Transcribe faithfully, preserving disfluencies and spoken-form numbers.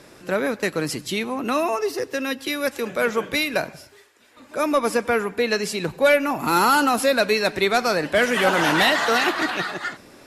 ¿Otra vez usted con ese chivo? No, dice, este no es chivo, este es un perro pilas. ¿Cómo va a ser perro pilas? Dice, ¿y los cuernos? Ah, no sé, la vida privada del perro yo no me meto, ¿eh?